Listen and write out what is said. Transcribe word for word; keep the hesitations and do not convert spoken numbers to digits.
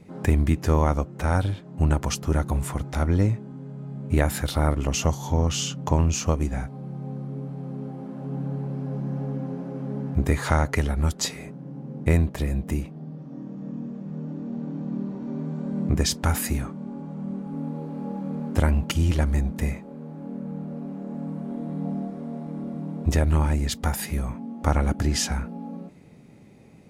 Te invito a adoptar una postura confortable y a cerrar los ojos con suavidad. Deja que la noche entre en ti. Despacio, tranquilamente. Ya no hay espacio para la prisa,